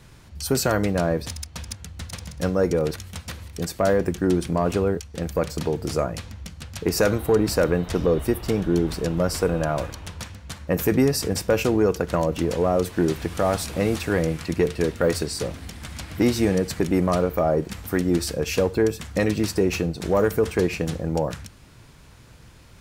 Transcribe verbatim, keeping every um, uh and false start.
Swiss Army knives and Legos inspired the Groove's modular and flexible design. A seven forty-seven could load fifteen grooves in less than an hour. Amphibious and special wheel technology allows Groove to cross any terrain to get to a crisis zone. These units could be modified for use as shelters, energy stations, water filtration, and more.